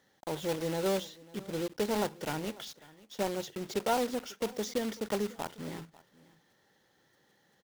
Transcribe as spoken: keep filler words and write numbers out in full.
Els ordinadors i productes electrònics són les principals exportacions de Califòrnia.